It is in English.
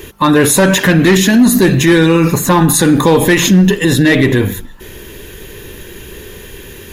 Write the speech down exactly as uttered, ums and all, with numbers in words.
Under such conditions, the Joule-Thomson coefficient is negative.